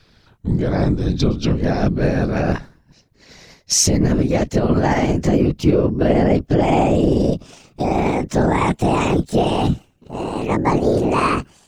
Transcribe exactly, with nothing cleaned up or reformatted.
grande Giorgio Gaber. Se navigate online tra YouTube e RaiPlay eh, trovate anche eh, la balilla